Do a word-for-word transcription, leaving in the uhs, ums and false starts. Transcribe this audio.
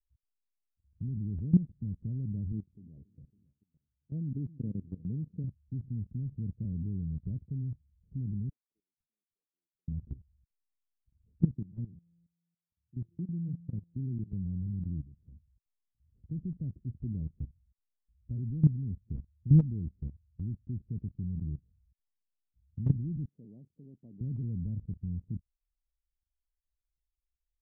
Медвежонок сначала даже испугался. Он быстро развернулся и, смешно сверкая голыми пятками, смогнул на путь. «Что ты делаешь?» — испуганно спросила его мама-медведица. «Что ты так испугался? Пойдем вместе, не бойся, ведь ты все-таки медведь». Медведица ласково погладила бархатную шубку